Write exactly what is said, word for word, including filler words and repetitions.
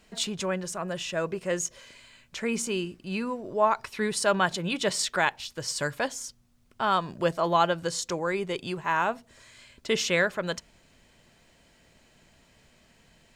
She joined us on the show because, Tracy, you walk through so much and you just scratched the surface um, with a lot of the story that you have to share from the